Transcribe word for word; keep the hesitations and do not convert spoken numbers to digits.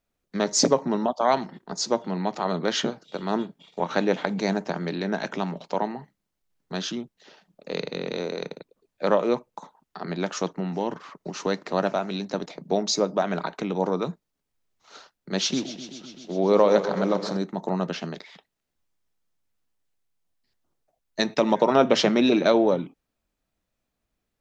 ما تسيبك من المطعم، ما تسيبك من المطعم يا باشا، تمام، واخلي الحاجة هنا تعمل لنا أكلة محترمة. ماشي. آه، ايه رأيك؟ اعمل لك شوية ممبار وشوية كوارع بقى من اللي انت بتحبهم، سيبك بقى من العك اللي بره ده. ماشي. وايه رأيك اعمل لك صينية مكرونة بشاميل؟ انت المكرونة البشاميل الاول.